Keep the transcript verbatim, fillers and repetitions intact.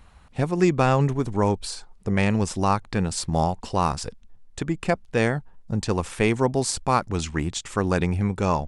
Heavily bound with ropes, the man was locked in a small closet, to be kept there until a favorable spot was reached for letting him go.